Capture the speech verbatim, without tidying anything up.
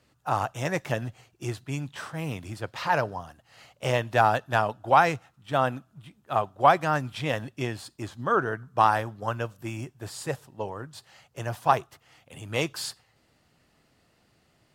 uh, Anakin is being trained. He's a Padawan. And uh, now Qui-Gon, uh, Qui-Gon Jinn is, is murdered by one of the, the Sith Lords in a fight. And he makes